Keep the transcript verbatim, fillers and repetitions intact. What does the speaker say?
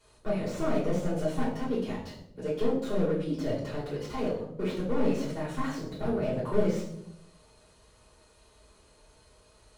By her side there stands a fat tabby cat, with a gilt toy repeater tied to its tail, which the boys have now fastened by way of a quiz.